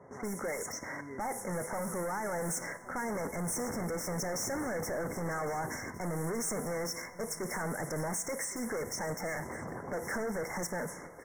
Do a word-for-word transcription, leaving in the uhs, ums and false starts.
seed grapes. But in the Penghu Islands, climate and sea conditions are similar to Okinawa, and in recent years, it's become a domestic sea grape center. But COVID has meant